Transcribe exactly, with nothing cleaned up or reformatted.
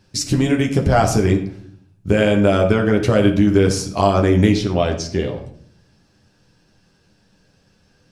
community capacity, then uh, they're going to try to do this on a nationwide scale.